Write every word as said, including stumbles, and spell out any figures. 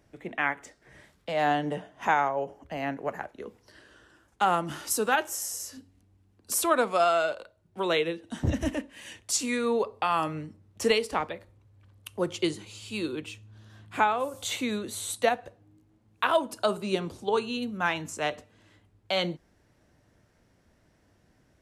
you can act and how and what have you. Um, so that's sort of uh, related to um, today's topic, which is huge. How to step out of the employee mindset and